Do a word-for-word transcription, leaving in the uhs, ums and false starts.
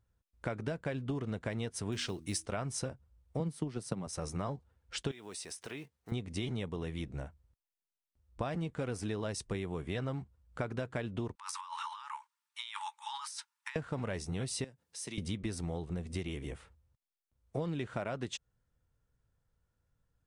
Когда Кальдур наконец вышел из транса, он с ужасом осознал, что его сестры нигде не было видно. Паника разлилась по его венам, когда Кальдур позвал Элару, и его голос эхом разнесся среди безмолвных деревьев. Он лихорадочно